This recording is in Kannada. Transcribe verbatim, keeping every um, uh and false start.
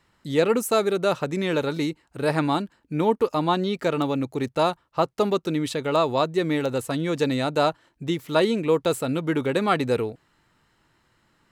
ಎರಡು ಸಾವಿರದ ಹದಿನೇಳರಲ್ಲಿ, ರೆಹಮಾನ್, ನೋಟು ಅಮಾನ್ಯೀಕರಣವನ್ನು ಕುರಿತ ಹತ್ತೊಂಬತ್ತು ನಿಮಿಷಗಳ ವಾದ್ಯಮೇಳದ ಸಂಯೋಜನೆಯಾದ ದಿ ಫ್ಲೈಯಿಂಗ್ ಲೋಟಸ್ ಅನ್ನು ಬಿಡುಗಡೆ ಮಾಡಿದರು.